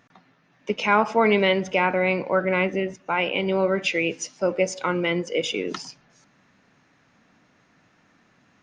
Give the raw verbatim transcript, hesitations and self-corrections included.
The California Men's Gathering organizes bi-annual retreats focused on men's issues.